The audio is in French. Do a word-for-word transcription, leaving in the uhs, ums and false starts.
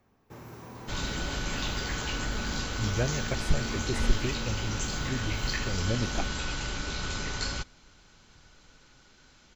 Une dernière personne a été décédée dans une coulée de boue dans le même état.